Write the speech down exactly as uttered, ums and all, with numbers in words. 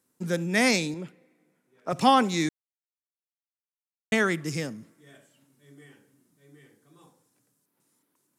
the name upon you married to him. Yes. Amen. Amen. Come on.